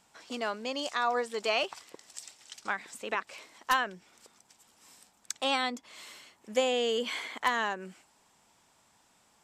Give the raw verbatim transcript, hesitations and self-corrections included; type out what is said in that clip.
you know, many hours a day. Mar, stay back. Um, and they, um,